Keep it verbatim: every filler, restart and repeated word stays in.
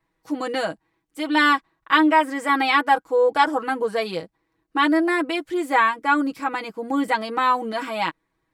दुखु मोनो जेब्ला आं गाज्रि जानाय आदारखौ गारहरनांगौ जायो, मानोना बे फ्रिजआ गावनि खामानिखौ मोजाङै मावनो हाया।